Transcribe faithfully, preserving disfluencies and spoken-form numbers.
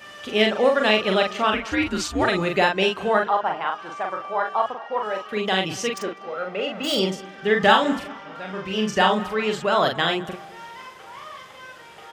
In overnight electronic trade this morning, we've got May corn up a half, December corn up a quarter at three ninety-six a quarter. May beans, they're down. November beans down three as well at nine thirty.